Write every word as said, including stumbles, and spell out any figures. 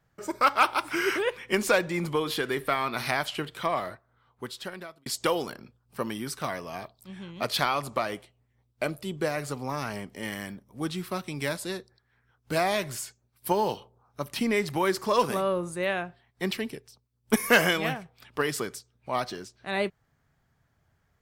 Inside Dean's boat shed, they found a half-stripped car, which turned out to be stolen from a used car lot, mm-hmm. a child's bike, empty bags of lime, and would you fucking guess it? Bags full of teenage boys' clothing. Clothes, yeah. And trinkets. and yeah. like bracelets, watches. And I